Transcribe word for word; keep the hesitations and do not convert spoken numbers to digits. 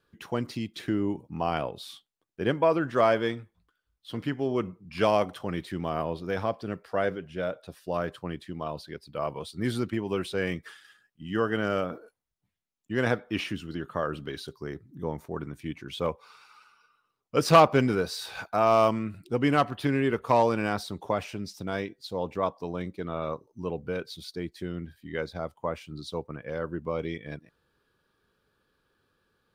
twenty-two miles. They didn't bother driving. Some people would jog twenty-two miles. They hopped in a private jet to fly twenty-two miles to get to Davos. And these are the people that are saying you're going to you're going to have issues with your cars basically going forward in the future. So let's hop into this. Um, there'll be an opportunity to call in and ask some questions tonight. So I'll drop the link in a little bit. So stay tuned. If you guys have questions, it's open to everybody. And